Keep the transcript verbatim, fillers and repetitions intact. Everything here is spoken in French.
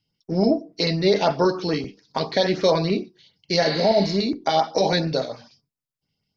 Wu est né à Berkeley, en Californie, et a grandi à Orinda.